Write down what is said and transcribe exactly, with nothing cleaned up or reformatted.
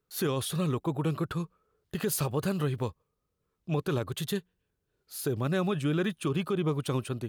ସେ ଅସନା ଲୋକଗୁଡ଼ାଙ୍କଠୁ ଟିକେ ସାବଧାନ ରହିବ । ମତେ ଲାଗୁଚି ଯେ ସେମାନେ ଆମ ଜୁଏଲାରୀ ଚୋରି କରିବାକୁ ଚାହୁଁଛନ୍ତି ।